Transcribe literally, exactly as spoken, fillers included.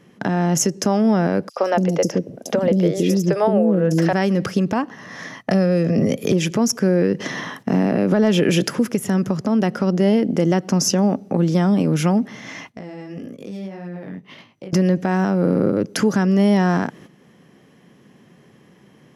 à ce temps euh, qu'on a peut-être dans les pays justement où le travail ne prime pas. Euh, et je pense que euh, voilà, je, je trouve que c'est important d'accorder de l'attention aux liens et aux gens euh, et, euh, et de ne pas euh, tout ramener à